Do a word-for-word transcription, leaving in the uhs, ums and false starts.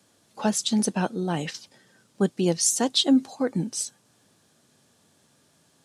questions about life would be of such importance.